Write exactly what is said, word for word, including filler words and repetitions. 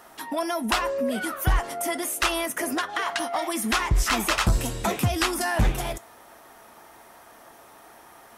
Wanna rock me, flock to the stands, cause my op always watch. I say, okay, okay, loser.